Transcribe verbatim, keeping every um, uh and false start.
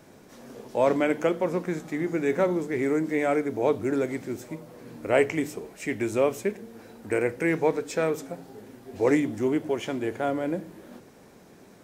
और मैंने कल परसों किसी टीवी पे देखा कि उसके हीरोइन कहीं आ रही थी, बहुत भीड़ लगी थी उसकी, rightly so, she deserves it. Director ये बहुत अच्छा है उसका, बॉडी जो भी पोर्शन देखा है मैंने,